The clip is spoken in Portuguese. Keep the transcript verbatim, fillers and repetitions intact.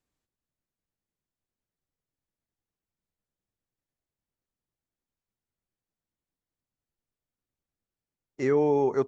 Eu, eu